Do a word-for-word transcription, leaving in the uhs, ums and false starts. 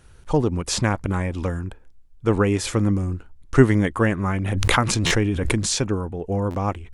Told him what Snap and I had learned, the rays from the moon, proving that Grantline had concentrated a considerable ore body,